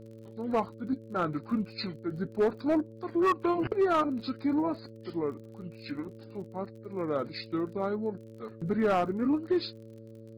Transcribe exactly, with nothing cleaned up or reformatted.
Bu vaqti bitmedi. Küntüçülükte deport olupdurlar. Bir yarımcı kilo asıpdırlar. Küntüçülük tutup arttırlar. İşte dört ay olupdur. Bir yarım yılın geçti.